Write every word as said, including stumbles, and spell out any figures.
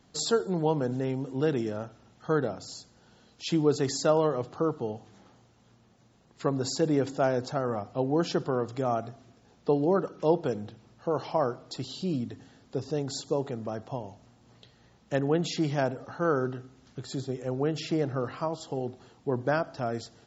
certain woman named Lydia heard us. She was a seller of purple from the city of Thyatira, a worshiper of God. The Lord opened her heart to heed the things spoken by Paul. And when she had heard, excuse me, and when she and her household were baptized,